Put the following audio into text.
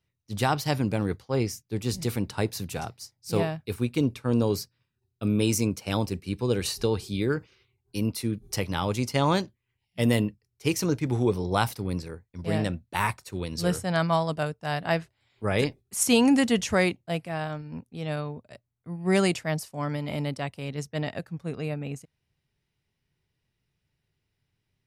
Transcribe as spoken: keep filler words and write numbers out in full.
the jobs haven't been replaced. They're just different types of jobs. So yeah. if we can turn those amazing, talented people that are still here into technology talent, and then take some of the people who have left Windsor and bring yeah. them back to Windsor. Listen, I'm all about that. I've right seeing the Detroit, like, um, you know, really transform in, in a decade has been a, a completely amazing.